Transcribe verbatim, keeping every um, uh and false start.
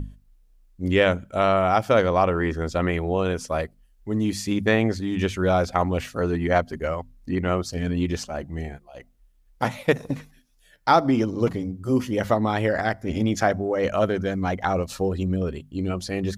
Yeah, uh, I feel like a lot of reasons. I mean, one, it's like when you see things, you just realize how much further you have to go. You know what I'm saying? And you just like, man, like, I, I'd be looking goofy if I'm out here acting any type of way other than like out of full humility. You know what I'm saying? Just